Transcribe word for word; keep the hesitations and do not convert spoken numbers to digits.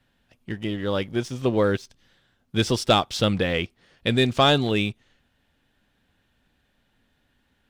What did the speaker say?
You're you're like, this is the worst. This will stop someday. And then finally,